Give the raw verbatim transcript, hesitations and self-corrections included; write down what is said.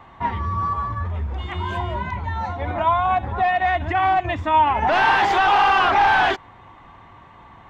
इमरान तेरे जान निशान।